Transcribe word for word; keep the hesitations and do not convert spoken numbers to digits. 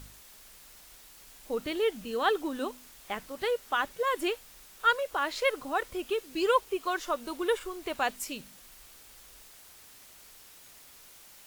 হোটেলের দেওয়ালগুলো এতটাই পাতলা যে আমি পাশের ঘর থেকে বিরক্তিকর শব্দগুলো শুনতে পাচ্ছি।